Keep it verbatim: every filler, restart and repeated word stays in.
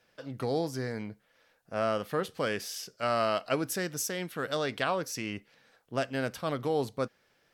goals in uh, the first place. Uh, I would say the same for L A Galaxy, letting in a ton of goals, but